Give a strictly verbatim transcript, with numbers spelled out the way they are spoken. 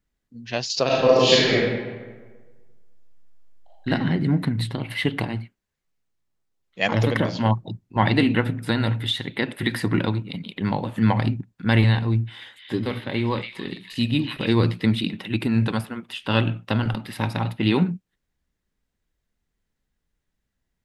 مش عايز تشتغل برضه في الشركة؟ لا عادي، ممكن تشتغل في شركة عادي. يعني على انت فكرة بالنسبة. مواعيد مواعيد الجرافيك ديزاينر في الشركات فليكسيبل قوي، يعني المو... المواعيد مرنة قوي. تقدر في أي وقت تيجي وفي أي وقت تمشي. أنت ليك إن أنت مثلا بتشتغل تمن أو تسع ساعات في اليوم.